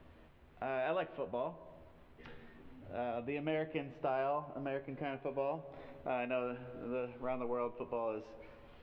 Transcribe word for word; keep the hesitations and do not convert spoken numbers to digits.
Uh, I like football, uh, the American style, American kind of football. Uh, I know the, around the world football is